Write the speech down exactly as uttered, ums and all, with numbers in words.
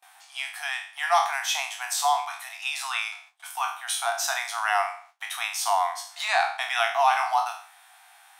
you could, you're not going to change mid-song, but you could easily flip your settings around between songs. Yeah. And be like, oh, I don't want the